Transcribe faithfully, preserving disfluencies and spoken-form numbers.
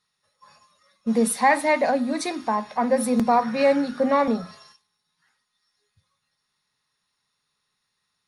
This has had a huge impact on the Zimbabwean economy.